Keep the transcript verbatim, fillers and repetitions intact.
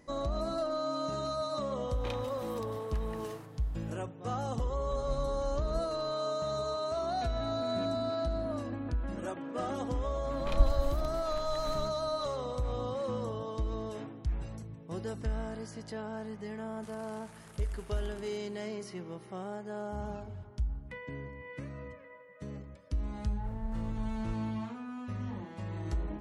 ओ रब्बा हो रब्बा हो ओदा प्यार सी चार दिना दा एक पल भी नहीं सी वफादा